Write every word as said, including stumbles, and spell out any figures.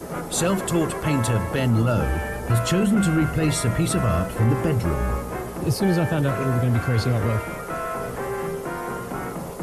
Self-taught painter Ben Lowe has chosen to replace a piece of art from the bedroom. As soon as I found out that we were going to be creating artwork,